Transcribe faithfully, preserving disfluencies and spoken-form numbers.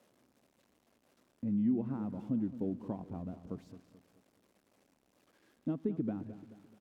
and you will have a hundredfold crop out of that person. Now think about it.